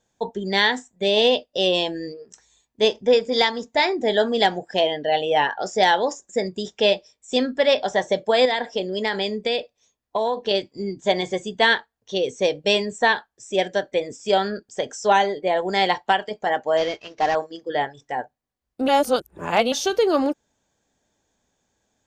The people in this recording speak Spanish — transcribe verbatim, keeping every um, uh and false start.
opinás de, eh, de, de, de la amistad entre el hombre y la mujer en realidad? O sea, ¿vos sentís que siempre, o sea, se puede dar genuinamente o que mm, se necesita que se venza cierta tensión sexual de alguna de las partes para poder encarar un vínculo de amistad? Mira, eso, Ari, yo tengo mucho